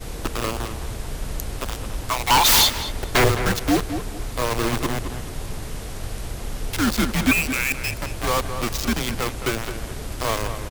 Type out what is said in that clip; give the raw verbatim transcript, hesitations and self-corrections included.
The city has been uh,